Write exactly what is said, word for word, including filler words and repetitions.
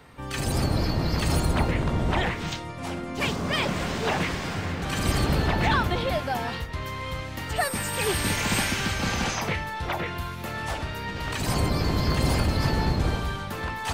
Take this! Come hither! Temptation!